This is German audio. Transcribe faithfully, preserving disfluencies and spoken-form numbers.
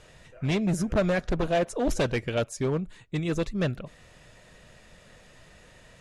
Nehmen die Supermärkte bereits Osterdekorationen in ihr Sortiment auf?